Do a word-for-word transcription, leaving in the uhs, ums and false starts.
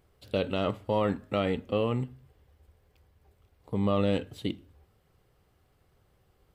Tätä Fortnite on, kun mä olen si-